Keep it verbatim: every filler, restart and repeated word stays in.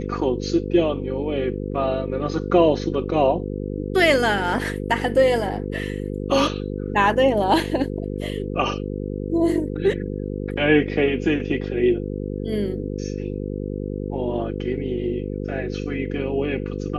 口吃掉牛尾巴，难道是告诉的告？对了，答对了，啊答对了。啊，可以可以，这一题可以的。嗯，行，我给你再出一个我也不知道